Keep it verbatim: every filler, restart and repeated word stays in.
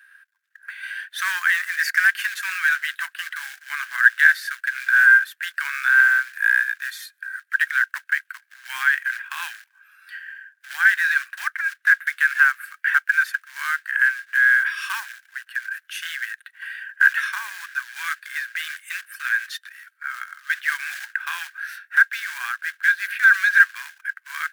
So in, in this connection soon we'll be talking to one of our guests who can uh, speak on uh, uh, this uh, particular topic, why and how. Why it is important that we can have happiness at work, and uh, how we can achieve it, and how the work is being influenced uh, with your mood, how happy you are. Because if you are miserable at work,